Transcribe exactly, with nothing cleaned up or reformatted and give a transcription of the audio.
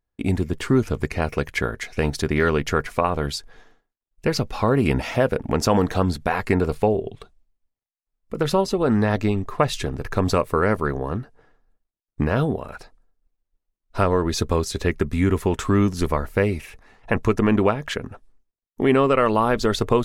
into the truth of the Catholic Church, thanks to the early church fathers. There's a party in heaven when someone comes back into the fold. But there's also a nagging question that comes up for everyone. Now what? How are we supposed to take the beautiful truths of our faith and put them into action? We know that our lives are supposed